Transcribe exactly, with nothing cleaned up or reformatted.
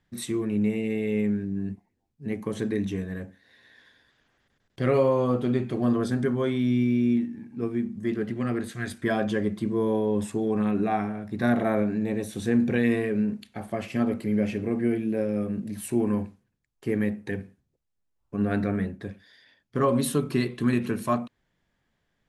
lezioni né, né cose del genere. Però ti ho detto, quando per esempio poi lo vi- vedo tipo una persona in spiaggia che tipo suona la chitarra, ne resto sempre mh, affascinato perché mi piace proprio il, il suono che emette, fondamentalmente. Però visto che tu mi hai detto il fatto